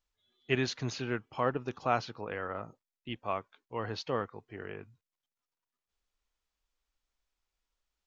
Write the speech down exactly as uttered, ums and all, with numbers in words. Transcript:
It is considered part of the Classical era, epoch, or historical period.